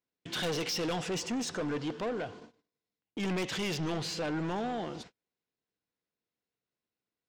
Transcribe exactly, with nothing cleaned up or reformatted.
Très excellent Festus, comme le dit Paul. Il maîtrise non seulement